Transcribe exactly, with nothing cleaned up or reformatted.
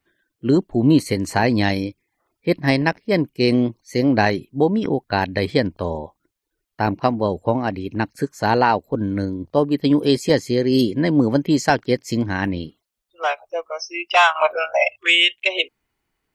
หรือผู้มีเส้นสายใหญ่เฮ็ดให้นักเรียนเก่งเสียงใดบ่มีโอกาสได้เรียนต่อตามคำเว้าของอดีตนักศึกษาลาวคนหนึ่งต่อวิทยุเอเชียเสรีในมื้อวันที่ยี่สิบเจ็ดสิงหาคมนี้หลายเขาเจ้าก็ซื้อจ้างมานั่นแหละเวทก็เห็น